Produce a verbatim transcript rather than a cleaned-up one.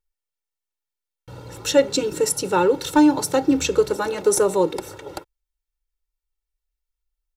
W przeddzień festiwalu trwają ostatnie przygotowania do zawodów.